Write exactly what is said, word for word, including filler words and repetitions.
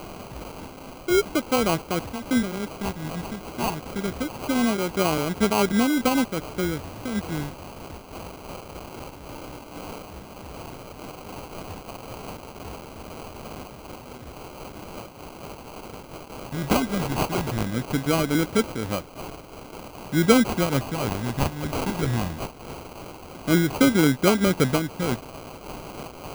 Please support us by pressing the like button and subscribe so that this channel will grow and provide many benefits for you. Thank you. You don't need to show him to drive in a picture hut. You don't start a car using like sugar home. And the sugarers don't make a bunch cake.